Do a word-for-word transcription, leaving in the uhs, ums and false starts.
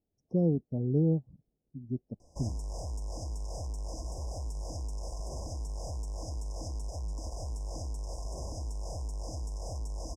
Kavet al levr eget ar pell.